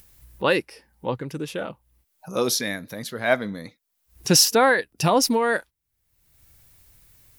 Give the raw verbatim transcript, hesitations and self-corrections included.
Blake, welcome to the show. Hello, Sam. Thanks for having me. To start, tell us more